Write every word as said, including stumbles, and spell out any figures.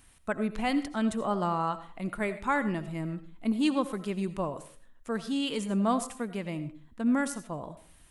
But repent unto Allah and crave pardon of Him, and He will forgive you both, for He is the most forgiving, the merciful.